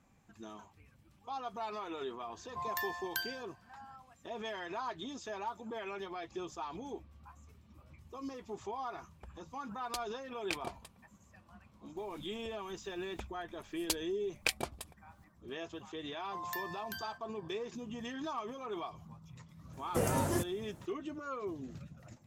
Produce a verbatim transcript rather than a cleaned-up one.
Não. Fala pra nós, Lorival, você que é fofoqueiro? É verdade isso? Será que o Uberlândia vai ter o SAMU? Tô meio por fora. Responde pra nós aí, Lorival. Um bom dia, uma excelente quarta-feira aí. Véspera de feriado. Se for dar um tapa no beijo, não dirige não, viu, Lorival? Um abraço aí, tudo de bom.